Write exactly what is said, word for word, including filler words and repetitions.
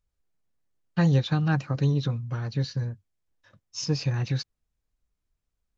它也算辣条的一种吧，就是吃起来就是